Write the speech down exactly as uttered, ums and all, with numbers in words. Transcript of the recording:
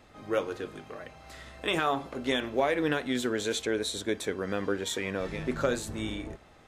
relatively bright. Anyhow, again, why do we not use a resistor? This is good to remember, just so you know again. Because the